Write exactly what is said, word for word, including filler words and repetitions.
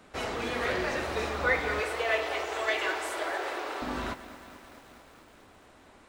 When you're right by the food court, you always get, I can't go right now, I'm starving.